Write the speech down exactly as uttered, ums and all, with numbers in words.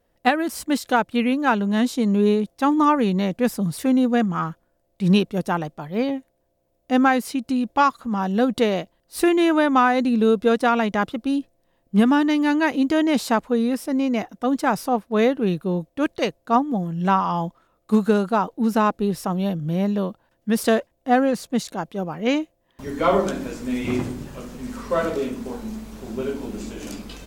Eric Smith ကပြည်ရင်းကလုပ်ငန်းရှင်တွေကျောင်းသားတွေနဲ့တွေ့ဆုံဆွေးနွေးပွဲမှာဒီနေ့ပြောကြားလိုက်ပါတယ် M I C T Park မှာလုပ်တဲ့ဆွေးနွေးပွဲမှာအဲ့ဒီလိုပြောကြားလိုက်တာဖြစ်ပြီးမြန်မာနိုင်ငံကအင်တာနက်ရှာဖွေရေးစနစ်နဲ့အသုံးချ software တွေကိုတိုးတက်ကောင်းမွန်လာအောင် Google ကဦးစားပေးဆောင်ရွက်မယ်လို့ Mister Eric Smith ကပြောပါတယ် Your government has made an incredibly important political decision